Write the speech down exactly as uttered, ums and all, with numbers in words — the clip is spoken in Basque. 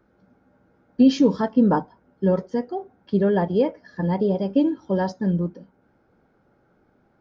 Pisu jakin bat lortzeko kirolariek janariarekin jolasten dute.